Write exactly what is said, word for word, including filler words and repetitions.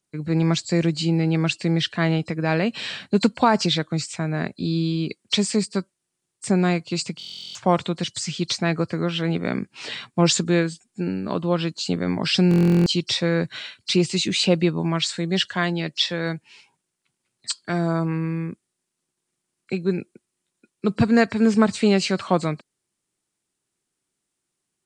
jakby nie masz swojej rodziny, nie masz swojego mieszkania i tak dalej, no to płacisz jakąś cenę i często jest to cena jakiegoś takiego komfortu też psychicznego, tego, że nie wiem, możesz sobie odłożyć, nie wiem, oszczędności, czy, czy jesteś u siebie, bo masz swoje mieszkanie, czy um, jakby no pewne, pewne zmartwienia ci odchodzą.